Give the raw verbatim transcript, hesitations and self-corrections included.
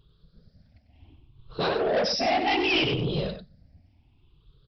Хорошее намерение.